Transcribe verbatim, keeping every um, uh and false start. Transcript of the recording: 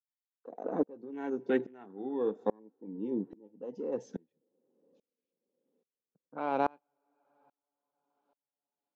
Caraca, do nada eu tô aqui na rua falando comigo, que novidade é essa? Caraca,